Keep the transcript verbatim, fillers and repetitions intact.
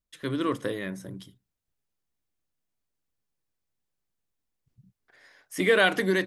Çıkabilir ortaya yani sanki. Sigara artık